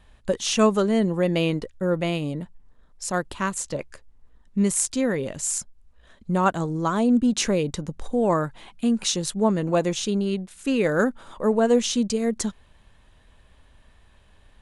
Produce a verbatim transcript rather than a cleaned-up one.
but Chauvelin remained urbane, sarcastic, mysterious. Not a line betrayed to the poor, anxious woman whether she need fear or whether she dared to